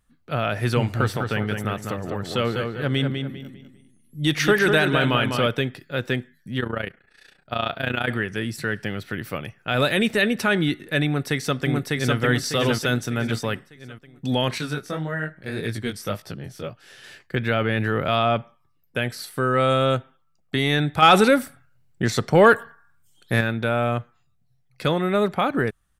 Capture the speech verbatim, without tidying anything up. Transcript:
uh, his own mm-hmm. personal, personal thing that's not Star Wars. Wars. So, so I mean, I mean, you trigger that in my mind. So I think I think you're right. Uh, and I agree. The Easter egg thing was pretty funny. I like any anytime you, anyone takes something in takes a very subtle sense and then just like launches it somewhere. It, it's good stuff to me. So, good job, Andrew. Uh, thanks for uh, being positive, your support, and uh, killing another pod raid.